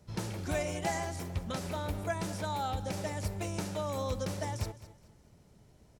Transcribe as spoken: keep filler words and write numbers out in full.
Greatest, my fun friends are the best people, the best.